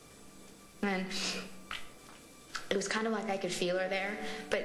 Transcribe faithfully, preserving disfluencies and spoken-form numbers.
And it was kind of like I could feel her there, but